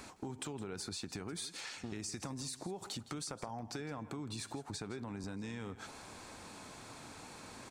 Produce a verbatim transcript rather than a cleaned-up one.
autour de la société russe. Et c'est un discours qui peut s'apparenter un peu au discours, vous savez, dans les années... Euh,